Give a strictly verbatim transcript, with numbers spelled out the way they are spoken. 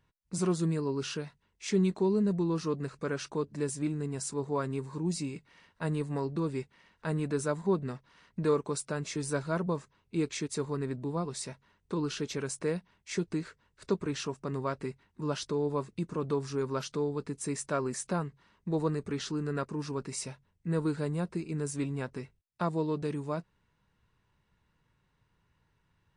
Зрозуміло лише, що ніколи не було жодних перешкод для звільнення свого ані в Грузії, ані в Молдові, ані де завгодно, де Оркостан щось загарбав, і якщо цього не відбувалося, то лише через те, що тих, хто прийшов панувати, влаштовував і продовжує влаштовувати цей сталий стан, бо вони прийшли не напружуватися, не виганяти і не звільняти, а володарювати.